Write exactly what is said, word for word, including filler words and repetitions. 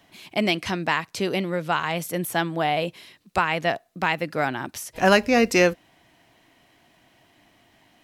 and then come back to and revised in some way by the by the grown-ups. I like the idea of